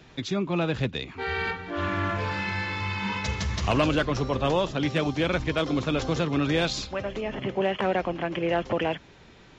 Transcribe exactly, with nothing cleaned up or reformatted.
Conexión con la D G T. Hablamos ya con su portavoz, Alicia Gutiérrez. ¿Qué tal? ¿Cómo están las cosas? Buenos días. Buenos días. Se circula a esta hora con tranquilidad por las